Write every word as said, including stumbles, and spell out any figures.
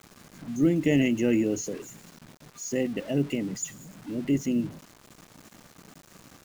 "Drink and enjoy yourself," said the alchemist, noticing